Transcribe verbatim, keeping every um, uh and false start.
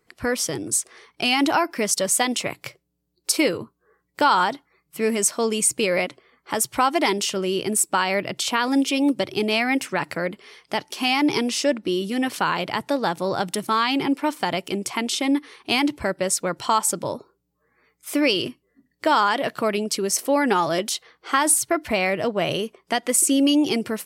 persons, and are Christocentric. Two, God, through his Holy Spirit, has providentially inspired a challenging but inerrant record that can and should be unified at the level of divine and prophetic intention and purpose where possible. Three, God, according to his foreknowledge, has prepared a way that the seeming imperfection